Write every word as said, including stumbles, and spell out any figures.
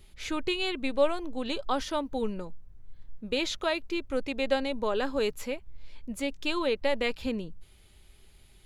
শ্যুটিংয়ের বিবরণগুলি অসম্পূর্ণ; বেশ কয়েকটি প্রতিবেদনে বলা হয়েছে যে কেউ এটা দেখেনি।